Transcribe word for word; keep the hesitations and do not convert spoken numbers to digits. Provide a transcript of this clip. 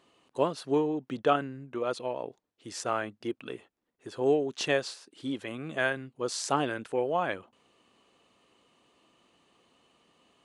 God's will be done to us all. He sighed deeply, his whole chest heaving, and was silent for a while.